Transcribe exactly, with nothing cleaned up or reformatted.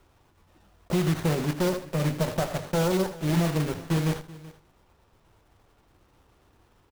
Qui di seguito è riportata solo una delle spese